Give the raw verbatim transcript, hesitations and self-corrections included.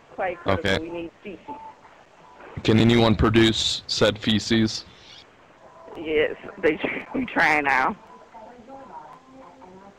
quite critical. Okay. We need feces. Can anyone produce said feces? Yes, they we try now.